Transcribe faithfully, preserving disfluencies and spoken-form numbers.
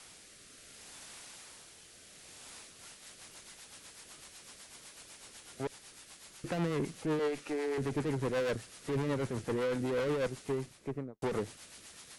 Cuéntame, ¿qué, qué, ¿de qué te gustaría ver? ¿Qué género te gustaría ver el día de hoy? A ver qué, qué se me ocurre.